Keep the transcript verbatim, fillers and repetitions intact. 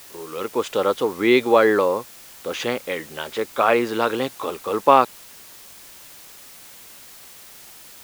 Roller कोस्टराचो वेग वाडलो तशें एडनाचें काळीज लागलें कलकलपाक.